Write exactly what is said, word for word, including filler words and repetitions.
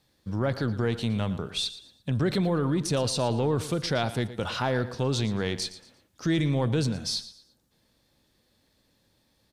record-breaking numbers. And brick-and-mortar retail saw lower foot traffic but higher closing rates, creating more business.